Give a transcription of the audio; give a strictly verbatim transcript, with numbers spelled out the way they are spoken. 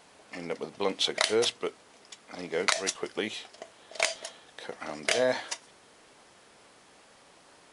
end up with a blunt circuit first, but there you go, very quickly cut around there.